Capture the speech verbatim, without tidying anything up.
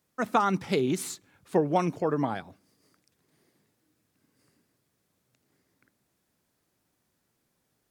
marathon pace for one quarter mile.